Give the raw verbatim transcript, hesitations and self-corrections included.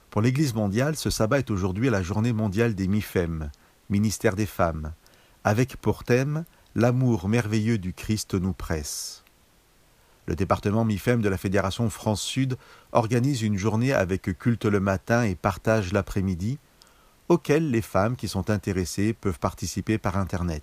Pour l'Église mondiale, ce sabbat est aujourd'hui la journée mondiale des MIFEM, ministère des femmes, avec pour thème « L'amour merveilleux du Christ nous presse ». Le département MIFEM de la Fédération France-Sud organise une journée avec culte le matin et partage l'après-midi, auquel les femmes qui sont intéressées peuvent participer par Internet.